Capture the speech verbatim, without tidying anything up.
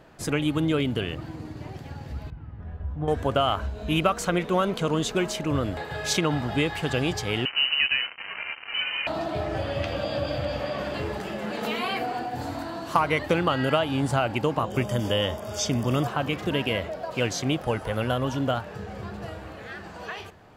스를 입은 여인들. 무엇보다 이 박 삼 일 동안 결혼식을 치르는 신혼부부의 표정이 제일 하객들 만나라 인사하기도 바쁠 텐데 신부는 하객들에게 열심히 볼펜을 나눠준다.